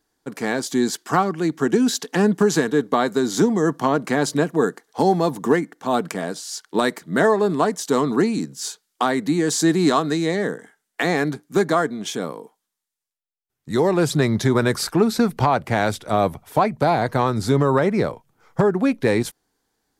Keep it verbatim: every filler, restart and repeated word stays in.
Podcast is proudly produced and presented by the Zoomer Podcast Network, home of great podcasts like Marilyn Lightstone Reads, Idea City on the Air, and The Garden Show. You're listening to an exclusive podcast of Fight Back on Zoomer Radio, heard weekdays